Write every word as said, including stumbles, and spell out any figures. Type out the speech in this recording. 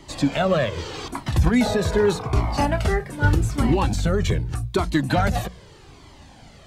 To L A. Three sisters. Jennifer, come on this way. One surgeon. Doctor Garth.